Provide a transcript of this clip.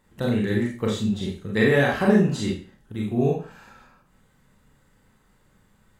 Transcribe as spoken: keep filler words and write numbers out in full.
판단을 내릴 것인지, 내려야 하는지, 그리고